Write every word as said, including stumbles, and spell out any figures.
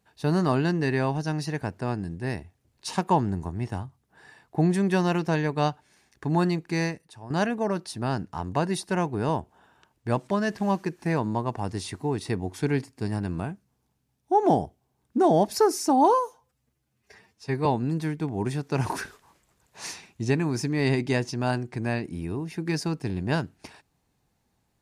저는 얼른 내려 화장실에 갔다 왔는데 차가 없는 겁니다. 공중전화로 달려가 부모님께 전화를 걸었지만 안 받으시더라고요. 몇 번의 통화 끝에 엄마가 받으시고 제 목소리를 듣더니 하는 말, 어머, 너 없었어? 제가 없는 줄도 모르셨더라고요. 이제는 웃으며 얘기하지만 그날 이후 휴게소 들르면